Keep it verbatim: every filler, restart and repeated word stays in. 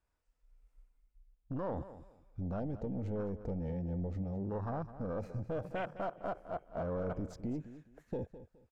No, dajme tomu, že to nie je nemožná úloha, teoreticky.